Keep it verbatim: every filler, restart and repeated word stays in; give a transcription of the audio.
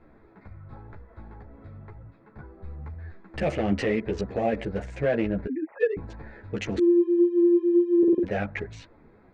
Teflon tape is applied to the threading of the new fittings, which will adapters.